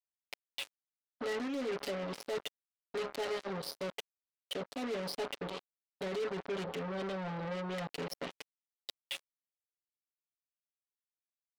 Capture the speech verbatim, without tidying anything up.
Naliyita mu bisatu n'ettala mu ssatu kyokka bino nsatule nali mbipulidde omwana wange ow'emyaka esatu.